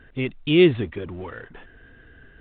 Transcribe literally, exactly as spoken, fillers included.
It is a good word.